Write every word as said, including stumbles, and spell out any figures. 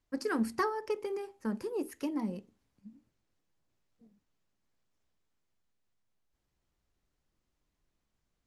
もちろん蓋を開けてね、その手につけない。